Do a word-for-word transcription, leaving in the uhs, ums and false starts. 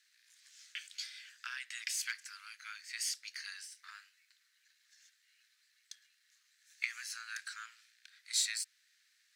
I did expect that to exist because on Amazon dot com it's just